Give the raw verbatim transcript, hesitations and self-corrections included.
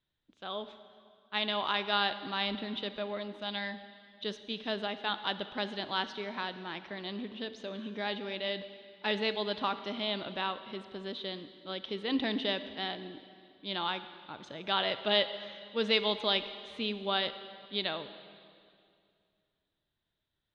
itself. I know I got my internship at Wharton Center just because I found uh, the president last year had my current internship, so when he graduated, I was able to talk to him about his position, like his internship, and, you know, I obviously I got it, but was able to, like, see what, you know,